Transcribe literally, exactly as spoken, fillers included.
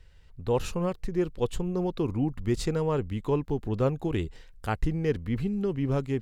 দর্শনার্থীদের পছন্দমতো রুট বেছে নেওয়ার বিকল্প প্রদান করে কাঠিন্যের বিভিন্ন বিভাগে